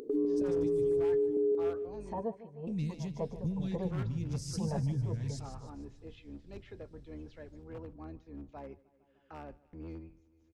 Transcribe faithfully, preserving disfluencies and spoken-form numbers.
Média, uma economia de cinco mil reais. On this issue, and to make sure that we're doing this right, we really wanted to invite uh, communities